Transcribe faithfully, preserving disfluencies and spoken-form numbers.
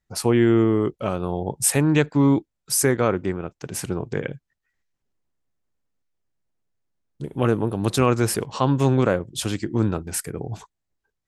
そういう、あの、戦略性があるゲームだったりするので、ねまあ、でもなんかもちろんあれですよ。半分ぐらいは正直運なんですけど、